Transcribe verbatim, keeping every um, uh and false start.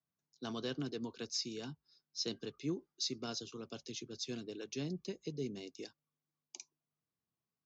La moderna democrazia sempre più si basa sulla partecipazione della gente e dei media.